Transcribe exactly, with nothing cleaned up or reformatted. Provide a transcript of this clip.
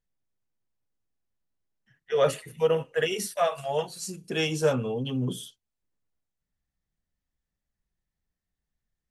Eu acho que foram três famosos e três anônimos.